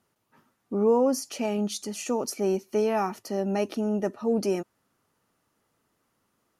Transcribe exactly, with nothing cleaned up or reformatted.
Rules changed shortly thereafter, making the podium